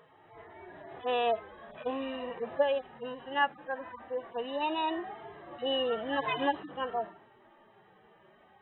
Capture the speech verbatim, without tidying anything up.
Eh, eh, estoy en una persona que se vienen y no, no sé cuántos.